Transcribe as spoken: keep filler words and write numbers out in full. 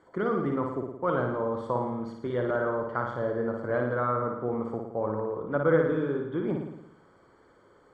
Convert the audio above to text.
grund inom fotbollen och som spelare och kanske dina föräldrar höll på med fotboll. Och när började du, du in?